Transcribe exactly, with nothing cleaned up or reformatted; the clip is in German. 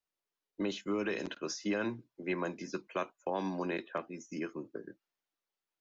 Mich würde interessieren, wie man diese Plattformen monetarisieren will.